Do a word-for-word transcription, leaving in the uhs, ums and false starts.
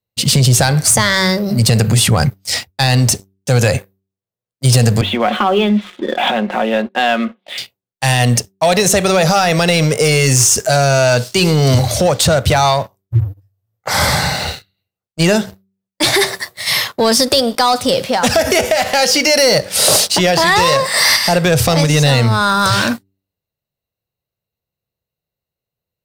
星期三三，你真的不喜欢 and 对不对？你真的不喜欢，讨厌死了，很讨厌。Um, and oh, I didn't say by the way. Hi, my name is uh 订火车票。你呢？我是订高铁票。Yeah, she did it. She actually did it. Had a bit of fun with your name.